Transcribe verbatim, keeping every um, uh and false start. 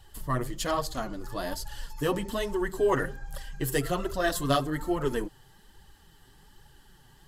part of your child's time in the class, they'll be playing the recorder. If they come to class without the recorder, they